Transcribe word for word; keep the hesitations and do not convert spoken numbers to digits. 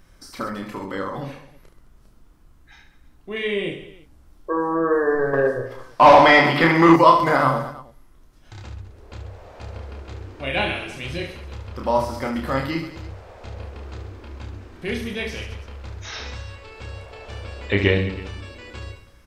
turn into a barrel. Wee! Oh man, he can move up now! Wait, I know this music. The boss is gonna be cranky. Appears to be Dixie. Again.